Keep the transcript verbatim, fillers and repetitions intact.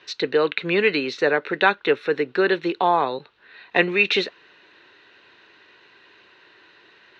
to build communities that are productive for the good of the all and reaches